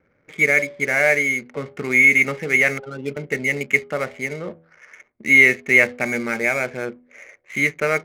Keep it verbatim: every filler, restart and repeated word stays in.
girar y girar y construir y no se veía nada, yo no entendía ni qué estaba haciendo y, este, y hasta me mareaba, o sea, sí estaba